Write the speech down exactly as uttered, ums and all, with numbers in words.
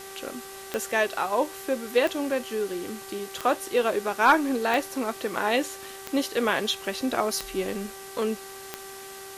Das galt auch für Bewertungen der Jury, die trotz ihrer überragenden Leistung auf dem Eis nicht immer entsprechend ausfielen. Und